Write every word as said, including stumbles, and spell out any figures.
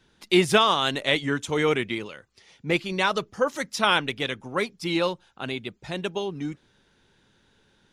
is on at your Toyota dealer, making now the perfect time to get a great deal on a dependable new